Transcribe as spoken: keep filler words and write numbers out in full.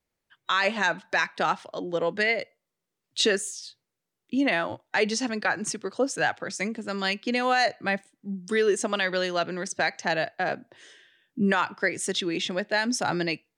I have backed off a little bit. Just, you know, I just haven't gotten super close to that person because I'm like, you know what? My really someone I really love and respect had a, a not great situation with them. So I'm going to